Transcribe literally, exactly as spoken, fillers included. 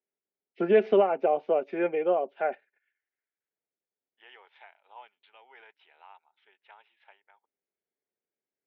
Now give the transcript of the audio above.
直接吃辣椒是吧？其实没多少菜。也有菜，然后你知道为了解辣嘛，所以江西菜一般会